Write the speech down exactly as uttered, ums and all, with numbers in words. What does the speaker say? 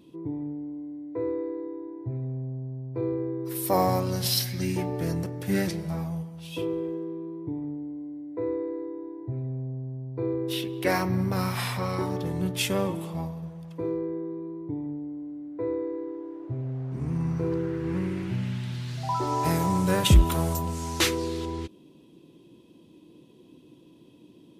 Fall asleep in the pillows. She got my heart in a chokehold. Mm-hmm. And there she goes.